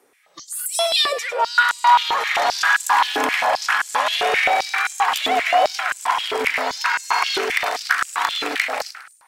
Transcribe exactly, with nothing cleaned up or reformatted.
See you,